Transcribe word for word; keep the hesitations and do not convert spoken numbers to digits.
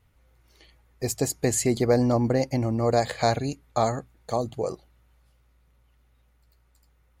Esta especie lleva el nombre en honor a Harry R. Caldwell.